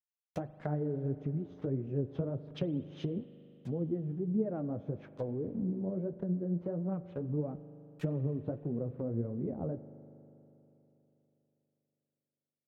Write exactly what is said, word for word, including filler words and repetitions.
Taka jest rzeczywistość, że coraz częściej młodzież wybiera nasze szkoły, mimo że tendencja zawsze była ciążąca ku Wrocławiowi, ale